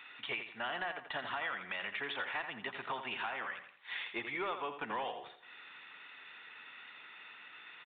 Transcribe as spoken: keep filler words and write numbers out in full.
In case nine out of ten hiring managers are having difficulty hiring. If you have open roles,